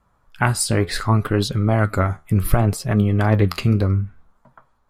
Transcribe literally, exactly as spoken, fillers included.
Asterix Conquers America in France and United Kingdom.